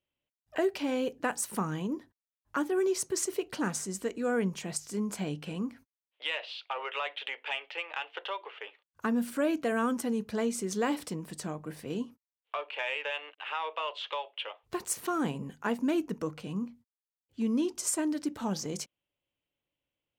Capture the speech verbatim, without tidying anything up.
OK, that's fine. Are there any specific classes that you are interested in taking? Yes, I would like to do painting and photography. I'm afraid there aren't any places left in photography. OK, then how about sculpture? That's fine. I've made the booking. You need to send a deposit.